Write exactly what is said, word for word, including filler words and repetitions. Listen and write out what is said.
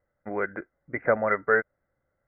would become one of Bruce's